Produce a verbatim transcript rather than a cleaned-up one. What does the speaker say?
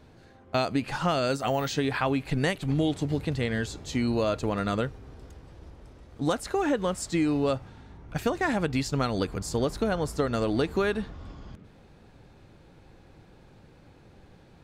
uh, because I want to show you how we connect multiple containers to uh, to one another. Let's go ahead. Let's do. Uh, I feel like I have a decent amount of liquid, so let's go ahead and let's throw another liquid.